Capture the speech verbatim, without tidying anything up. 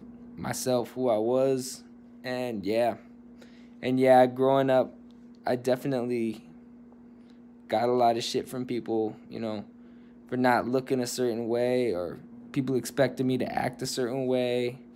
myself who I was. And yeah. And yeah, growing up, I definitely got a lot of shit from people, you know, for not looking a certain way, or people expected me to act a certain way.